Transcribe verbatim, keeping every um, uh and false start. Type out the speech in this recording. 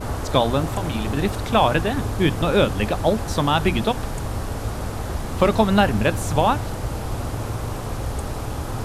Skal en familiebedrift klare det uten å ødelegge alt som er bygget opp? For å komme nærmere et svar